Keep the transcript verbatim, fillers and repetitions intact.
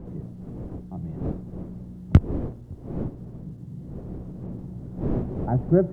Amen. Our scripture